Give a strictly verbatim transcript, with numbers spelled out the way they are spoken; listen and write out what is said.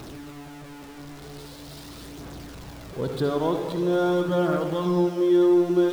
وتركنا بعضهم يومئذ